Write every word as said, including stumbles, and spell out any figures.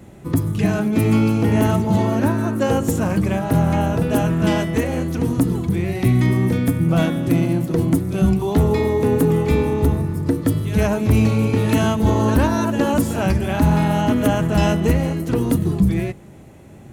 Que a minha morada sagrada tá dentro do peito, batendo um tambor. Que a minha morada sagrada tá dentro